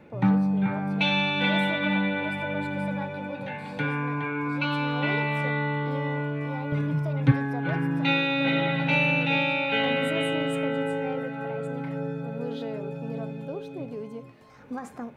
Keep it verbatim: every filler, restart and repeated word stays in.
положительные эмоции. Если кошки и собаки будут жить, жить на улице, и, и о них никто не будет заботиться, то обязательно сходите на этот праздник. Вы же неравнодушные люди. Вас там